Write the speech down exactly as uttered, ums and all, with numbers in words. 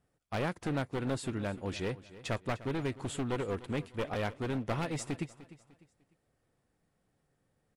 Ayak tırnaklarına sürülen oje, çatlakları ve kusurları örtmek ve ayakların daha estetik